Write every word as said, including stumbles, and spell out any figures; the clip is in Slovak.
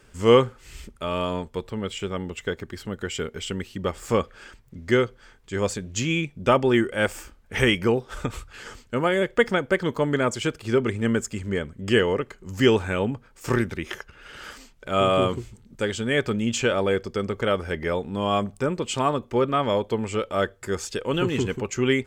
V, a potom ešte tam, počkaj, aké písmenko, ešte, ešte mi chýba F, G, čiže vlastne G, W, F, Hegel. Má inak pekné, peknú kombináciu všetkých dobrých nemeckých mien. Georg, Wilhelm, Friedrich. Uh, takže nie je to Nietzsche, ale je to tentokrát Hegel. No a tento článok pojednáva o tom, že ak ste o ňom nič nepočuli,